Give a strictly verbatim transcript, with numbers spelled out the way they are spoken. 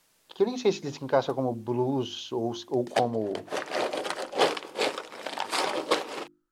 que eu nem sei se ele se encaixa como blues ou, ou como